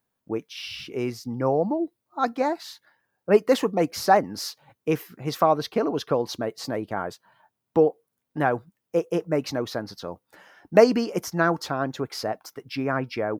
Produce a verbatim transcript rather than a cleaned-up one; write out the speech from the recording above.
which is normal, I guess. I mean, this would make sense if his father's killer was called Snake Eyes, but no, it, it makes no sense at all. Maybe it's now time to accept that G I. Joe